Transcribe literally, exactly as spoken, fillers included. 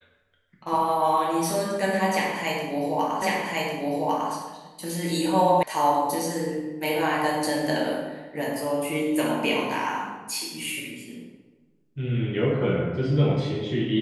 哦，你说跟他讲太多话，讲太多话是不是？就是以后会讨，就是没办法跟真的人说去怎么表达情绪是？